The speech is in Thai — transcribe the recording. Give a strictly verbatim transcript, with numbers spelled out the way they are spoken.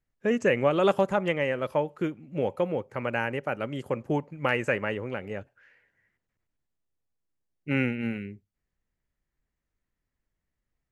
เฮ้ยเจ๋งว่ะแล้วแล้วเขาทำยังไงอ่ะแล้วเขาคือหมวกก็หมวกธรรมดานี่ปัดแล้วมีคนพูดไมค์ใส่ไมค์อยู่ข้างหลังเนี่ยอืมอืม